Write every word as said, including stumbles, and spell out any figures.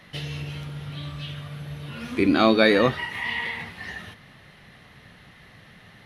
Tinaw kayo.